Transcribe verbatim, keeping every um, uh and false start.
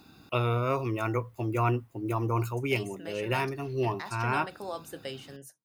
เออ ผมยอนโด ผมยอน ผมยอมโดนเขาเหวี่ยงหมดเลย ได้ ไม่ต้องห่วง ครับ astronomical observations